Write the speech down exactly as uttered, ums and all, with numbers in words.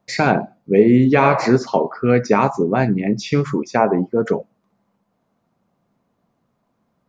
鳝为鸭跖草科假子万年青属下的一个种。